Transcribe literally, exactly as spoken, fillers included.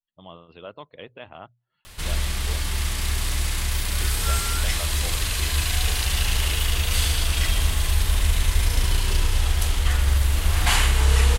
Ja mä olin sillä, että okei, tehdään. Ja sitten sen kanssa pohdittiin.